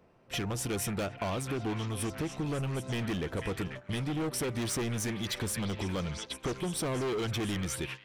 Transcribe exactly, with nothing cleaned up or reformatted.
Hapşırma sırasında ağız ve burnunuzu tek kullanımlık mendille kapatın. Mendil yoksa dirseğinizin iç kısmını kullanın. Toplum sağlığı önceliğimizdir.